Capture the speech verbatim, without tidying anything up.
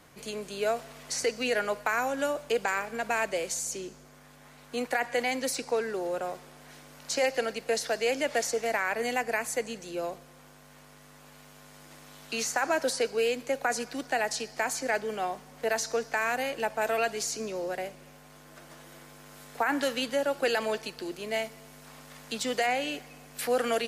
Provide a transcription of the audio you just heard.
In Dio seguirono Paolo e Barnaba ad essi, intrattenendosi con loro, cercano di persuaderli a perseverare nella grazia di Dio. Il sabato seguente quasi tutta la città si radunò per ascoltare la parola del Signore. Quando videro quella moltitudine, i giudei furono